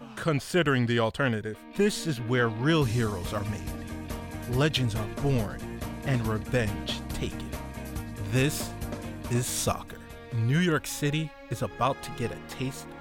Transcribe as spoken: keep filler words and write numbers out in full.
considering the alternative. This is where real heroes are made, legends are born, and revenge taken. This is soccer. New York City is about to get a taste